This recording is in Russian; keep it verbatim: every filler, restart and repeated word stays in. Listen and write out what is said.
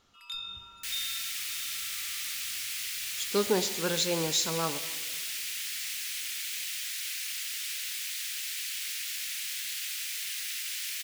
Что значит выражение шалава?